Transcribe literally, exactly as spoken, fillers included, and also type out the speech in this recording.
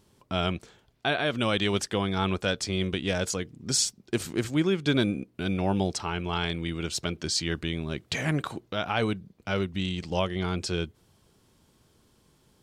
Um, I, I have no idea what's going on with that team, but yeah, it's like this. If if we lived in a, a normal timeline, we would have spent this year being like, Dan. I would I would be logging on to